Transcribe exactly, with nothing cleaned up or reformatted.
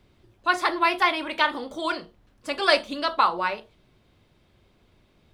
เพราะฉันไว้ใจในบริการของคุณฉันก็เลยทิ้งกระเป๋าไว้